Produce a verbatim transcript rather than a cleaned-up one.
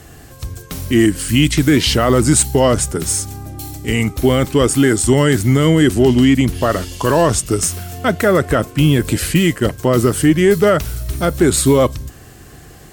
Evite deixá-las expostas. Enquanto as lesões não evoluírem para crostas, aquela capinha que fica após a ferida, a pessoa